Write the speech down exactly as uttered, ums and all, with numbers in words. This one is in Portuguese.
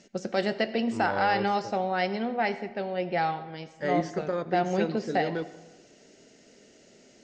Você pode até pensar, ah, nossa, Nossa. online não vai ser tão legal, mas É isso que eu nossa, tava dá pensando. muito Você leu certo. meu